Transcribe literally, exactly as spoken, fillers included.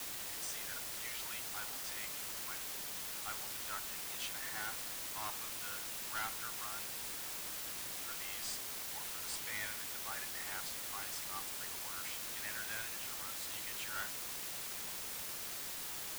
see that usually I will take my, I will deduct an inch and a half off of the rafter run for these, or for the span, and then divide it in half, so you're minusing off three quarters. You can enter that into your run so you get your